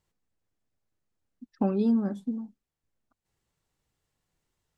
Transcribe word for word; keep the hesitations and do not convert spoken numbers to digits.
重印了是吗？